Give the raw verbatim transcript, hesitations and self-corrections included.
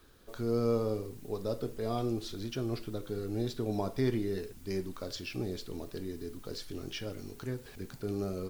Că o dată pe an, să zicem, nu știu dacă nu este o materie de educație și nu este o materie de educație financiară, nu cred, decât în